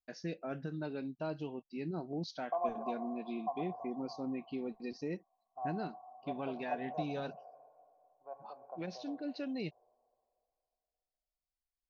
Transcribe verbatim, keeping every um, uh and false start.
ऐसे अर्धनग्नता जो होती है ना वो स्टार्ट समझ कर रहा दिया हूँ, उन्होंने रील समझ पे रहा हूँ, फेमस हाँ होने की वजह से, है ना, हाँ, कि वेस्टर्न कल्चर वल्गैरिटी और वेस्टर्न कल्चर वेस्टर्न हाँ। कल्चर नहीं,